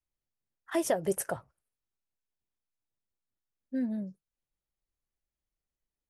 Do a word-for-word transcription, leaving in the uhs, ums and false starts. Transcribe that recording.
歯医者は別か。うんうん。